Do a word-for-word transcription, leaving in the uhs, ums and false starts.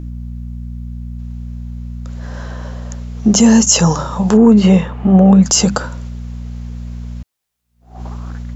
дятел вуди мультик